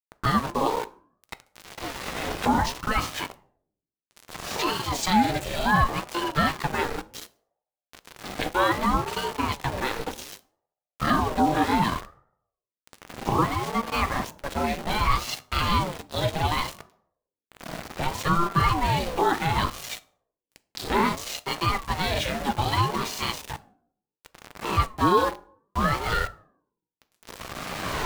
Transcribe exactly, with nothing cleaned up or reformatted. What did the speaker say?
First question. Do you decide if you love the Key Black Commandments? If I know Key Black Commandments, I will go to hell. What is the difference between that and living left? That's all my name for hell. That's the definition of a legal system. If not, why not?